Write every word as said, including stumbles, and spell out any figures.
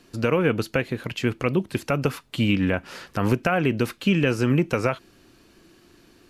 здоров'я, безпеки харчових продуктів та довкілля. Там в Італії довкілля, землі та захисту